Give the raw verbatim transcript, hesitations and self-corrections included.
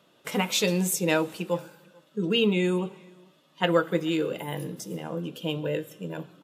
connections, you know, people who we knew had worked with you, and, you know, you came with, you know,